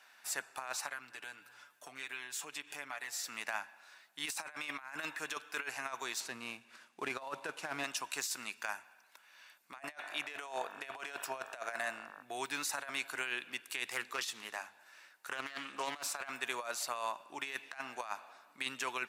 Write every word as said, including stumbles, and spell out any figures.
세파 사람들은 공회를 소집해 말했습니다. 이 사람이 많은 표적들을 행하고 있으니 우리가 어떻게 하면 좋겠습니까? 만약 이대로 내버려 두었다가는 모든 사람이 그를 믿게 될 것입니다. 그러면 로마 사람들이 와서 우리의 땅과 민족을